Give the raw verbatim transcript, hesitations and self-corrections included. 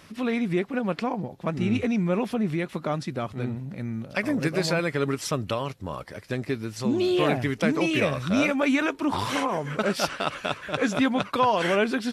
Ek wil hierdie week nou maar klaarmaak, want hierdie in die middel van die week vakansiedag ding mm. en ek dink dit is allemaal... eintlik hulle moet dit standaard maak. Ek dink dit sal nee, produktiwiteit nee, opjaag. Nee, nee, maar hele program is is die mekaar, want nou is ek so